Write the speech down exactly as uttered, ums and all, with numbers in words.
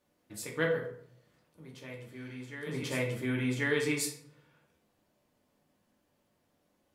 Sick Ripper. Let me change a few of these jerseys. Let me change a few of these jerseys.